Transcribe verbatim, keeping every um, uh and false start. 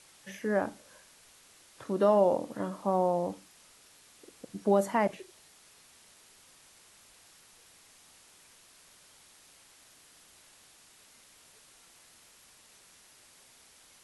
是土豆，然后菠菜之